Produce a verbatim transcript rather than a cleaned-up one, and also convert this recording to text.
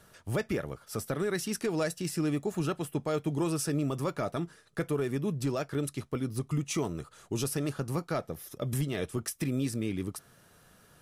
Во-первых, со стороны российской власти и силовиков уже поступают угрозы самим адвокатам, которые ведут дела крымских политзаключенных. Уже самих адвокатов обвиняют в экстремизме или в экстремизме.